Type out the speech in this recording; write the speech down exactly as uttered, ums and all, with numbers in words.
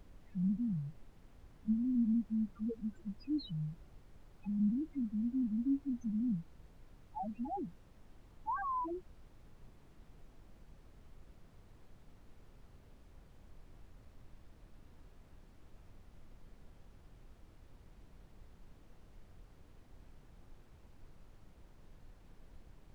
强调人们能够有一次咨询 and you can bring them everything to me. Okay. Bye.